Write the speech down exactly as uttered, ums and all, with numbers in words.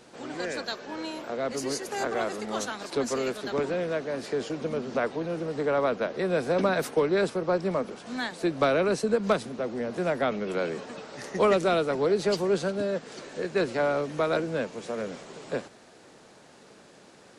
Πολύ ευχαριστώ τακούνι. Εσείς είστε προοδευτικός άνθρωπος. Το προοδευτικό δεν έχει να κάνει σχέση ούτε με το τακούνι ούτε με την κραβάτα. Είναι θέμα ευκολίας περπατήματος. Ναι. Στην παρέλαση δεν πας με τακούνια. Τι να κάνουμε δηλαδή. Όλα τα άλλα τα κορίτσια φορούσαν ε, τέτοια μπαλαρινέ, πώς τα λένε. Ε.